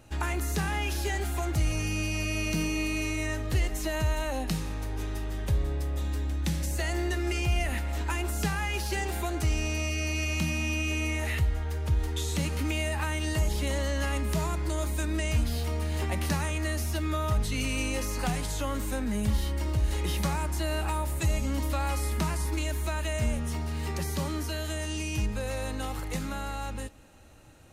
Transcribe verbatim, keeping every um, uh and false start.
Ein Zeichen von dir, bitte. Sende mir ein Zeichen von dir. Schick mir ein Lächeln, ein Wort nur für mich. Ein kleines Emoji, es reicht schon für mich. Ich warte auf irgendwas, was mir verrät, dass unsere Liebe noch immer